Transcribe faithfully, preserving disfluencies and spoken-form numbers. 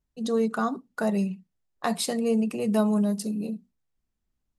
कि जो ये काम करे। एक्शन लेने के लिए दम होना चाहिए।